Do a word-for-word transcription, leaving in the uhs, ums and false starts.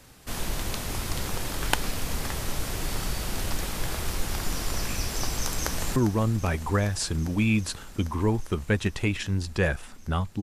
Run by grass and weeds, the growth of vegetation's death, not